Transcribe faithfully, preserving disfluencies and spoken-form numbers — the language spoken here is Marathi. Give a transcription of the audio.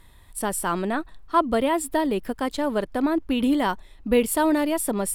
चा सामना हा बऱ्याचदा लेखकाच्या वर्तमान पिढीला भेडसावणाऱ्या समस्या